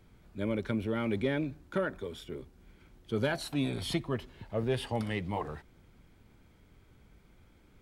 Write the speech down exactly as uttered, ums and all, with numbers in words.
Then when it comes around again, current goes through. So that's the secret of this homemade motor.